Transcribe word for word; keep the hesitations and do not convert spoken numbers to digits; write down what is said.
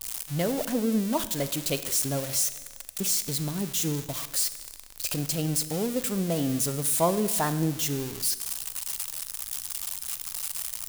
No, I will not let you take this, Lois. This is my jewel box. It contains all that remains of the Folly family jewels.